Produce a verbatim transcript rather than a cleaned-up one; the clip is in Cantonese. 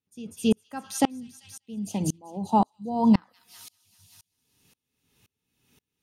節節急升變成冇殼蝸牛